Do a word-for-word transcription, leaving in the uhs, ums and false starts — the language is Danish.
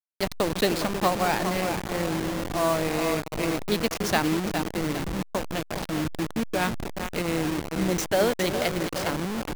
Jeg stod selv som pårørende, øh, og øh, ikke til samme udfordringer, som vi gør, øh, men stadigvæk er det det samme.